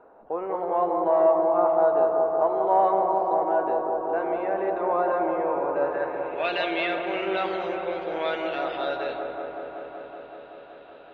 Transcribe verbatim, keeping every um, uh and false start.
قل هو الله أحد الله الصمد لم يلد ولم يولد ولم يكن له كفوا أحد.